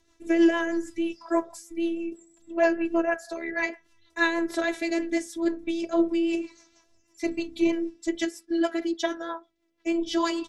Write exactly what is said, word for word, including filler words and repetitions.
villains, the crooks, the... Well, we know that story, right? And so I figured this would be a way to begin to just look at each other, enjoy each